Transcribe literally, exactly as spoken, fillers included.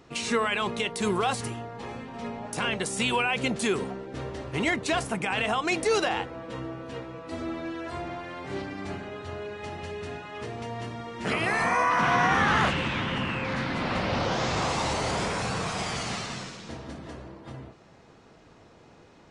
Make sure I don't get too rusty. Time to see what I can do. And you're just the guy to help me do that.